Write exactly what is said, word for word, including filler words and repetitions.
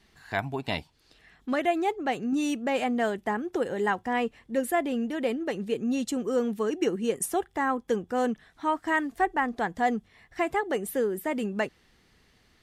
khám mỗi ngày. Mới đây nhất, bệnh nhi bê en tám tuổi ở Lào Cai được gia đình đưa đến Bệnh viện Nhi Trung ương với biểu hiện sốt cao từng cơn, ho khan, phát ban toàn thân. Khai thác bệnh sử, gia đình bệnh